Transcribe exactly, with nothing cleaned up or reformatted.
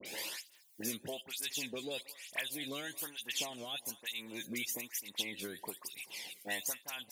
He's in pole position, but look, as we learned from the Deshaun Watson thing, these things can change very quickly. And sometimes